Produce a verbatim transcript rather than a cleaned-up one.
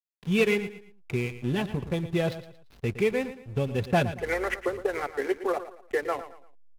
quieren que las urgencias se queden donde están. Que no nos cuenten la película, que no.